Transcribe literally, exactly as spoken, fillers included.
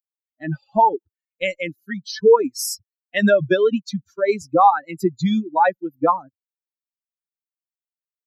and hope and, and free choice and the ability to praise God and to do life with God.